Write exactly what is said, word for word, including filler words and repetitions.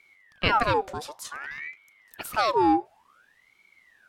Ändern Position. Aufheben.